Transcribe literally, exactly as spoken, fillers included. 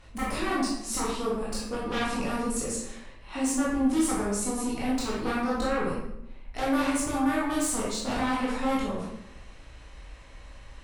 The Count, said Hubert, when laughing at this, has not been visible since he entered yonder doorway, and there has been no message that I have heard of.